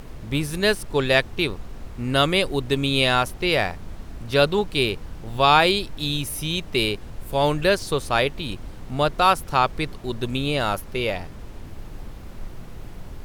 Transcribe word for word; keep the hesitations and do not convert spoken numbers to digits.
Business collective नमें उद्यमियें आस्तै ऐ, जदूं के वाई ई सी ते फाउंडर्स सोसाइटी मता स्थापित उद्यमियें आस्तै ऐ।